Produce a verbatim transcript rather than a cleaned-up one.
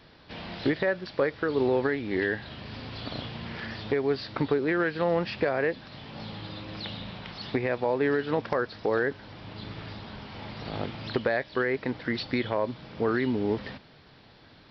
We've had this bike for a little over a year. It was completely original when she got it. We have all the original parts for it. Uh, the back brake and three-speed hub were removed.